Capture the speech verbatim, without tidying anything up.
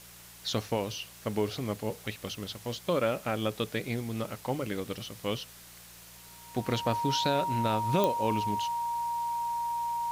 σοφός, θα μπορούσα να πω, όχι πως είμαι σοφός τώρα, αλλά τότε ήμουν ακόμα λιγότερο σοφός, που προσπαθούσα να δω όλους μου τους